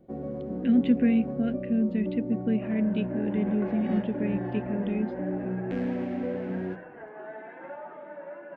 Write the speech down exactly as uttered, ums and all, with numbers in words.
Algebraic block codes are typically hard-decoded using algebraic decoders.